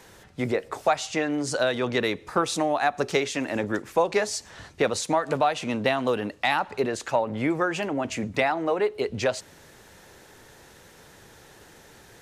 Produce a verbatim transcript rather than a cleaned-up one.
You get questions, uh, you'll get a personal application and a group focus. If you have a smart device, you can download an app. It is called YouVersion, and once you download it, it just